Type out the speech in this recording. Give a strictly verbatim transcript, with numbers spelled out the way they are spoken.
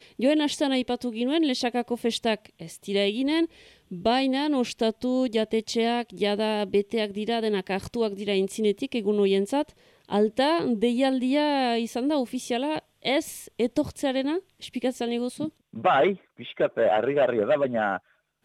Joen hastan aipatu ginuen, Lesakako festak ez dira eginen, baina ostatu jatetxeak jada beteak dira, denak hartuak dira intzinetik egun hoientzat, alta deialdia izan da ofiziala ez etortzearena, espikatzen eguzu? Bai, pixkat harrigarria da, baina